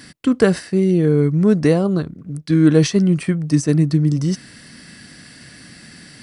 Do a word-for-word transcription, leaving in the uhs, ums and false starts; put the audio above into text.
tout à fait, heu, moderne de la chaîne YouTube des années deux mille dix.